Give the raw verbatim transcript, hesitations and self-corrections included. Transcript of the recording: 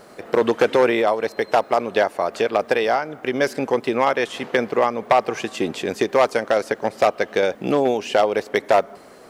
Producătorii au respectat planul de afaceri la trei ani, primesc în continuare și pentru anul patru și cinci. În situația în care se constată că nu și-au respectat